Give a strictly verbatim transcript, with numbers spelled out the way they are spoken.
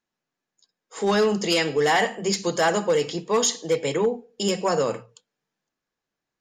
Fue un triangular disputado por equipos de Perú y Ecuador.